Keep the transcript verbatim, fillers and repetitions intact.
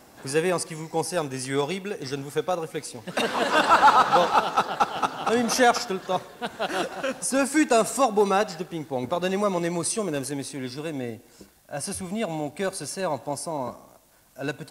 Vous avez, en ce qui vous concerne, des yeux horribles et je ne vous fais pas de réflexion. Bon. Non, il me cherche tout le temps. Ce fut un fort beau match de ping-pong. Pardonnez-moi mon émotion, mesdames et messieurs les jurés, mais à ce souvenir, mon cœur se serre en pensant à la petite